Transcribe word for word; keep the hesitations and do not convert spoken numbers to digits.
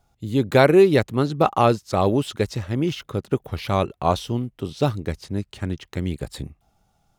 یہِ گرٕ یَتھ منٛز بہٕ آز ژاوُس گژھِ ہمیشہٕ خٲطرٕ خۄشحال آسُن تہٕ زانٛہہ گژھِ نہٕ کھٮ۪نٕچ کمی گژھٕنۍ۔